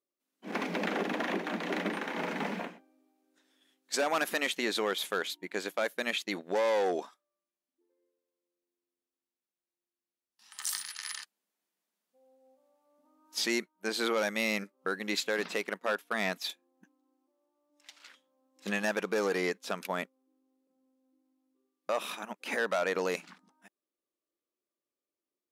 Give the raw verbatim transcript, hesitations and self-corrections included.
Because I want to finish the Azores first, because if I finish the... Whoa! See, this is what I mean. Burgundy started taking apart France. It's an inevitability at some point. Ugh, I don't care about Italy.